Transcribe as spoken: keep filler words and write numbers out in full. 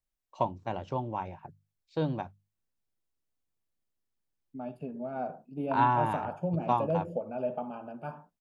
ของแต่ละช่วงวัยอะครับซึ่งแบบหมายถึงว่าเรียนอ่าภาษาช่วงถูกไหนจะได้ต้องครับผลอะไรประมาณนั้นปะ